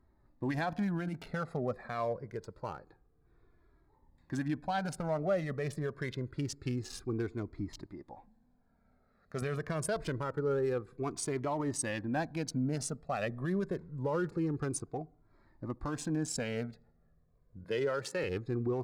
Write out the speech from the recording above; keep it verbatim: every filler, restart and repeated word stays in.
But we have to be really careful with how it gets applied. Because if you apply this the wrong way, you're basically you're preaching peace, peace, when there's no peace to people. Because there's a conception popularly of once saved, always saved, and that gets misapplied. I agree with it largely in principle. If a person is saved, they are saved and will